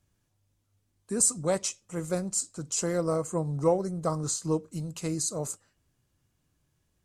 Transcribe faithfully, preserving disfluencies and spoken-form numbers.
This wedge prevents the trailer from rolling down the slope in case of